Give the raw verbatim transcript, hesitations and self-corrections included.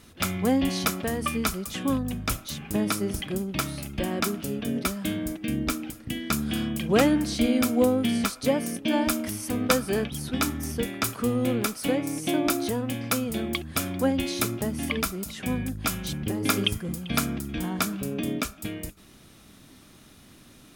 When she passes each one, she passes goes da-boo-dee-boo-da. When she walks, she's just like samba that swings so cool and sways so gently. And when she passes each one, she passes goes.